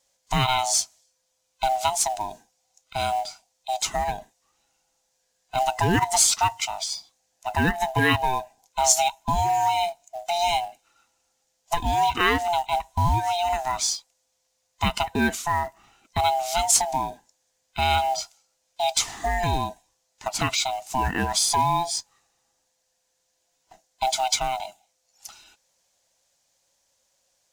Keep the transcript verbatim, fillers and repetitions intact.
that is invincible and eternal. And the God of the Scriptures, the God of the Bible, is the only being, the only avenue in all the universe that can offer an invincible and eternal protection for our souls into eternity.